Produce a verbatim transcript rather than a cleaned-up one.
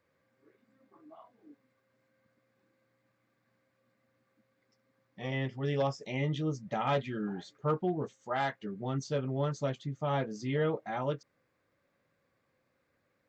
And for the Los Angeles Dodgers, purple refractor, one seventy-one slash two fifty, Alex